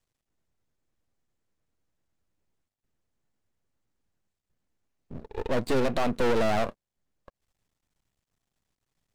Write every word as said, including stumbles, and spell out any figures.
เราเจอกันตอนโตแล้ว